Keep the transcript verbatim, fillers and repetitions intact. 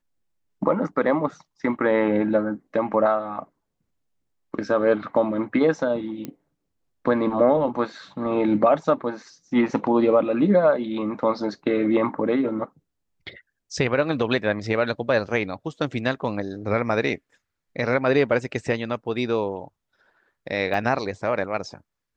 Bueno, esperemos siempre la temporada, pues a ver cómo empieza y pues ni modo, pues ni el Barça, pues sí se pudo llevar la liga y entonces qué bien por ellos, ¿no? Se llevaron el doblete, también se llevaron la Copa del Rey, ¿no? Justo en final con el Real Madrid. El Real Madrid me parece que este año no ha podido eh, ganarle hasta ahora el Barça.